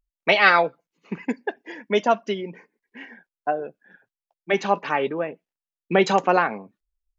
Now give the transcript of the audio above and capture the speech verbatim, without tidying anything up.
ไม่เอา ไม่ชอบจีน เออ ไม่ชอบไทยด้วย ไม่ชอบฝรั่ง